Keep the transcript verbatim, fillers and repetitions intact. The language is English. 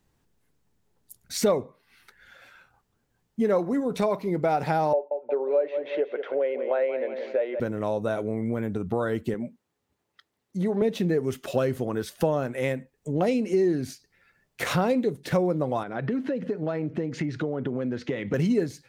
So, you know, we were talking about how the relationship between Lane and Saban and all that when we went into the break, and you mentioned it was playful and it's fun, and Lane is kind of toeing the line. I do think that Lane thinks he's going to win this game, but he is